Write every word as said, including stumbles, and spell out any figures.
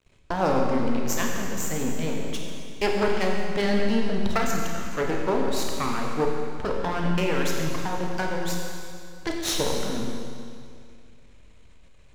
Oh, when exactly the same age, it would have been even pleasanter for the oldest five would put on airs and call the others the children.